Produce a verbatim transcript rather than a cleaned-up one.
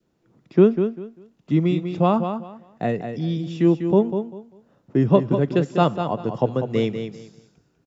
June, Jimmy Chua, and Yee Siew Pun. We hope to capture some of the common names.